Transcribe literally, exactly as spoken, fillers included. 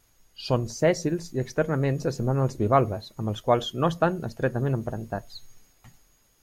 Són sèssils i externament s'assemblen als bivalves, amb els quals no estan estretament emparentats.